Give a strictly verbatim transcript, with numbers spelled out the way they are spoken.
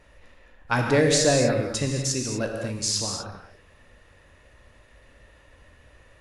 I dare say I've a tendency to let things slide.